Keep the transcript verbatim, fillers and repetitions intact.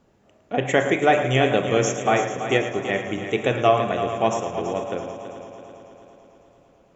A traffic light near the burst pipe appeared to have been taken down by the force of the water.